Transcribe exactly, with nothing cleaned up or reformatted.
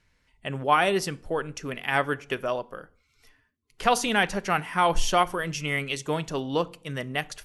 and why it is important to an average developer. Kelsey and I touch on how software engineering is going to look in the next